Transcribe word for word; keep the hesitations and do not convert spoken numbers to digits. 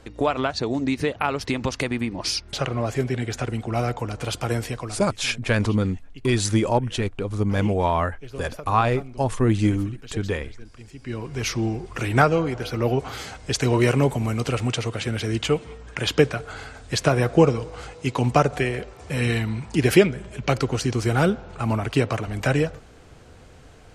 adecuarla, según dice, a los tiempos que vivimos. Esa renovación tiene que estar vinculada con la transparencia, con la... Such, gentlemen, is the object of the memoir that I offer you today. Desde el principio de su reinado, y desde luego este gobierno, como en otras muchas ocasiones he dicho, respeta, está de acuerdo y comparte eh, y defiende el pacto constitucional, la monarquía parlamentaria.